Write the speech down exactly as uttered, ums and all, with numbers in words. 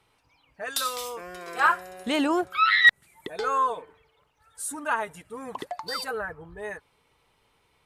Hello. क्या? ले लूं? हेलो, सुन रहा है जी तुम? नहीं चलना है घूमने?